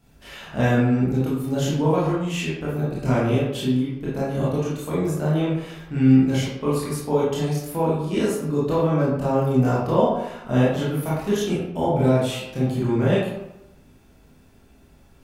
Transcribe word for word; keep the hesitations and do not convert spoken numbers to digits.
No to w naszych głowach rodzi się pewne pytanie, czyli pytanie o to, czy Twoim zdaniem nasze polskie społeczeństwo jest gotowe mentalnie na to, żeby faktycznie obrać ten kierunek